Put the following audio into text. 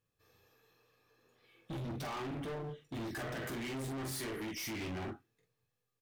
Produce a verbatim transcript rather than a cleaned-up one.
Intanto il cataclisma si avvicina.